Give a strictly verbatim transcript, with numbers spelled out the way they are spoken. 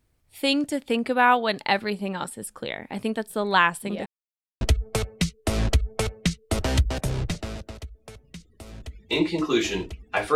thing to think about when everything else is clear. I think that's the last thing. Yeah. To- In conclusion, I first